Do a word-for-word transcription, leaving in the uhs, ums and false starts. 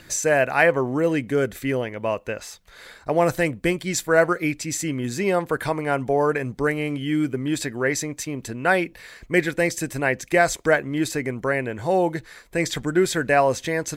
said, I have a really good feeling about this. I want to thank Binky's Forever A T C Museum for coming on board and bringing you the Music Racing team tonight. Major thanks to tonight's guests, Brett Music and Brandon Hogue. Thanks to producer Dallas Jansen